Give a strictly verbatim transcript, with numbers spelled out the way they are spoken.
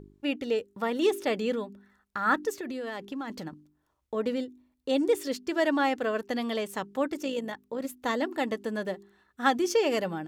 വീട്ടിലെ വലിയ study room art സ്റ്റുഡിയോയാക്കി മാറ്റണം. ഒടുവിൽ, എൻറെ സൃഷ്ടിപരമായ പ്രവർത്തനങ്ങളെ സപ്പോർട്ട് ചെയ്യുന്ന ഒരു സ്ഥലം കണ്ടെത്തുന്നത് അതിശയകരമാണ്.